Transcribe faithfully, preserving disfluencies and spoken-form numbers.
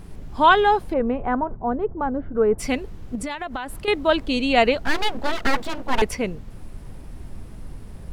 Hall of ফেমে এমন অনেক মানুষ রয়েছেন যারা বাস্কেটবল কেরিয়ারে অনেক গোল অর্জন করেছেন।